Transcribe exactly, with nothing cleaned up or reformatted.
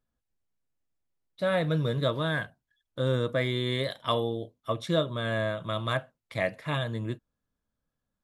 ใช่มันเหมือนกับว่าเออไปเอาเอาเชือกมามามัดแขนข้างหนึ่งหรือ